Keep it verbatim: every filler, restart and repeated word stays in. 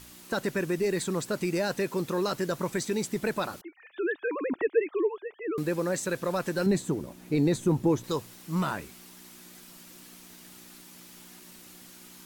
State per vedere sono state ideate e controllate da professionisti preparati. Sono estremamente pericolose e non devono essere provate da nessuno, in nessun posto, mai.